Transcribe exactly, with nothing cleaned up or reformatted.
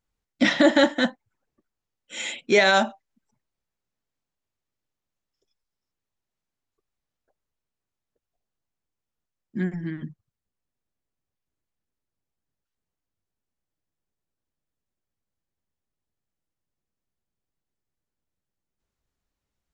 Yeah. Hmm.